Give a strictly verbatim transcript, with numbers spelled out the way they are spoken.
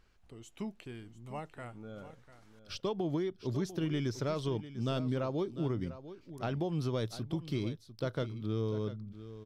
То есть два кей, два ка. Да. Чтобы вы Чтобы выстрелили вы сразу выстрелили на сразу мировой на уровень. Мировой уровень. Альбом называется два кей, так как... Так как